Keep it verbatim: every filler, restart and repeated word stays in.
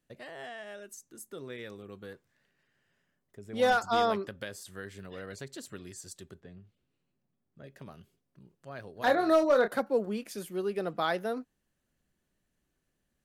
like, eh, let's let's delay a little bit because they yeah, want it to be um, like the best version or whatever. It's like, just release the stupid thing. Like, come on, why? why I don't know what a couple of weeks is really gonna buy them.